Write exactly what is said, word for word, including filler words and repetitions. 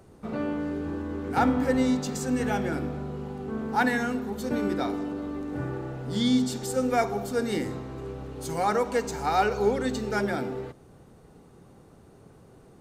남편이 직선이라면 아내는 곡선입니다. 이 직선과 곡선이 조화롭게 잘 어우러진다면